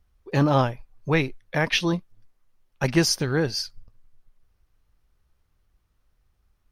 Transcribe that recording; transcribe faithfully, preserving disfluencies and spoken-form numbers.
And I, wait, actually, I guess there is.